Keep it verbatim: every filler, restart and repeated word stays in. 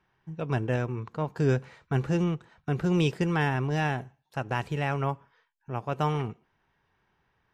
ก็เหมือนเดิมก็คือมันเพิ่งมันเพิ่งมีขึ้นมาเมื่อสัปดาห์ที่แล้วเนาะเราก็ต้อง